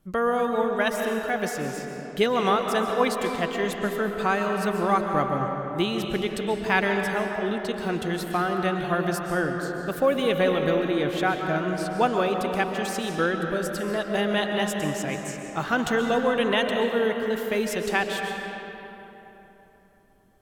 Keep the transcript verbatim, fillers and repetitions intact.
Burrow or rest in crevices. Guillemots and oyster catchers prefer piles of rock rubble. These predictable patterns help Alutiiq hunters find and harvest birds. Before the availability of shotguns, one way to capture seabirds was to net them at nesting sites. A hunter lowered a net over a cliff face attached